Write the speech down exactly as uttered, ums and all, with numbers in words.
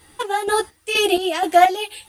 ಅವನೊತ್ತಿರಿ ಅಗಲೆ